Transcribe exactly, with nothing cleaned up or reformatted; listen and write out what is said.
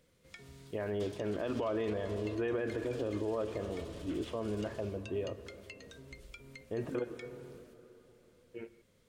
يعني كان قلبه علينا، يعني مش زي باقي الدكاترة اللي هو كانوا بيقيسوها من الناحية المادية أكتر. أنت بس